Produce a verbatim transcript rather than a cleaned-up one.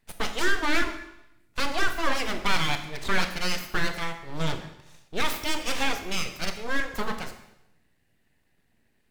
But you're not, and you'll feel even better after you try today's sponsor, Lunar. Your skin, it has needs, and if you want to look as